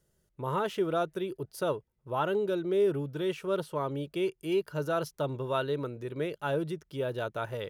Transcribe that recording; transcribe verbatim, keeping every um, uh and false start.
महाशिवरात्रि उत्सव वारंगल में रुद्रेश्वर स्वामी के एक हजार स्तंभ वाले मंदिर में आयोजित किया जाता है।